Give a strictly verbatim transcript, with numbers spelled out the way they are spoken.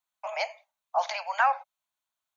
El tribunal